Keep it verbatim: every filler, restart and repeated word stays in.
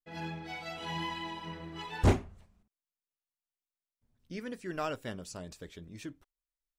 Even if you're not a fan of science fiction, you should